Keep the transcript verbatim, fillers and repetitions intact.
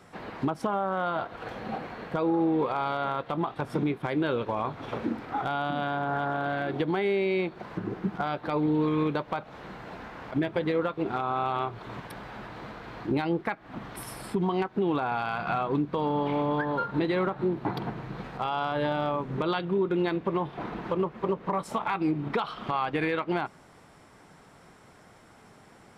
Masa kau uh, tamak ke semi final kau, uh, jemai uh, kau dapat kami apa jadi orang uh, ngangkat semangat nu lah uh, untuk menjadi orang uh, berlagu dengan penuh penuh penuh perasaan gah, uh, jadi orangnya.